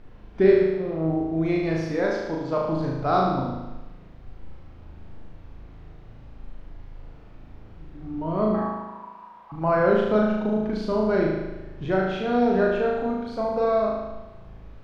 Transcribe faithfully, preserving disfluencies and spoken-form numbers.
Teve o, o I N S S, pô, dos aposentados, mano. Mano, maior história de corrupção, velho. Já tinha, já tinha corrupção da,